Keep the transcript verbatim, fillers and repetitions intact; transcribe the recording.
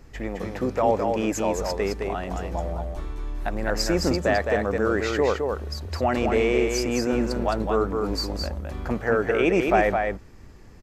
shooting over two thousand geese out of state lines alone. I mean, our seasons back then were very short. twenty day seasons, one bird goose limit, compared to eighty-five.